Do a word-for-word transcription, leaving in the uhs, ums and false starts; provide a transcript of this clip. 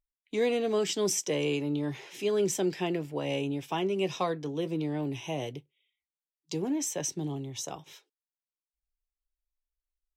you're in an emotional state and you're feeling some kind of way and you're finding it hard to live in your own head, do an assessment on yourself.